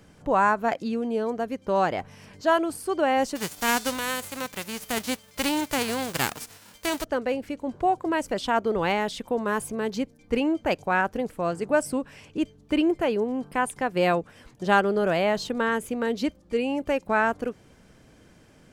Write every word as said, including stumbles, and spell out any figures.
Poava e União da Vitória. Já no sudoeste do estado, máxima prevista de trinta e um graus. O tempo também fica um pouco mais fechado no oeste, com máxima de trinta e quatro em Foz do Iguaçu e trinta e um em Cascavel. Já no noroeste, máxima de trinta e quatro